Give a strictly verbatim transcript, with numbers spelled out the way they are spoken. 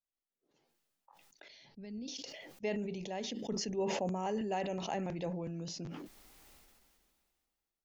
Wenn nicht, werden wir die gleiche Prozedur formal leider noch einmal wiederholen müssen.